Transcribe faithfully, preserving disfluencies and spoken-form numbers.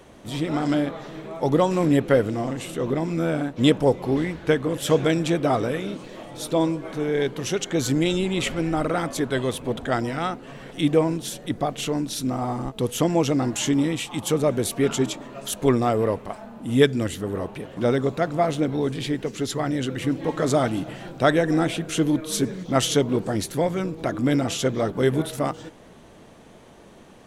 Dzisiaj mamy ogromną niepewność, ogromny niepokój tego, co będzie dalej. Stąd troszeczkę zmieniliśmy narrację tego spotkania, idąc i patrząc na to, co może nam przynieść i co zabezpieczyć wspólna Europa, jedność w Europie. Dlatego tak ważne było dzisiaj to przesłanie, żebyśmy pokazali, tak jak nasi przywódcy na szczeblu państwowym, tak my na szczeblach województwa,